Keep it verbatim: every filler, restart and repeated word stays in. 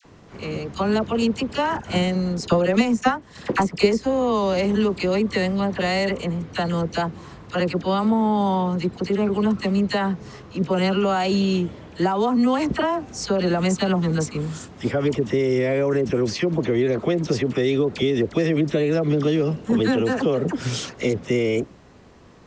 eh, con la política en sobremesa. Así que eso es lo que hoy te vengo a traer en esta nota, para que podamos discutir algunos temitas y ponerlo ahí, la voz nuestra, sobre la mesa de los mendocinos. Déjame que te haga una introducción, porque viene al cuento. Siempre digo que después de Mirta Legrand vengo yo, como introductor. este,